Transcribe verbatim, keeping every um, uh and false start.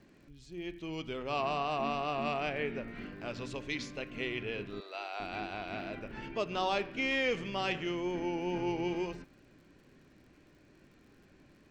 Easy to deride as a sophisticated lad, but now I give my youth